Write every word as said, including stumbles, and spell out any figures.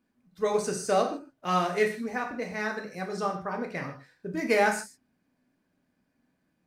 throw us a sub. Uh, if you happen to have an Amazon Prime account, the big ask,